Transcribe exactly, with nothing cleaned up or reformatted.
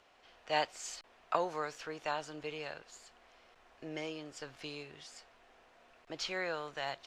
That's over three thousand videos, millions of views, material that